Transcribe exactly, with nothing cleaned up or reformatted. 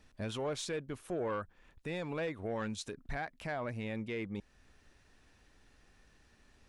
As I said before, them Leghorns that Pat Callahan gave me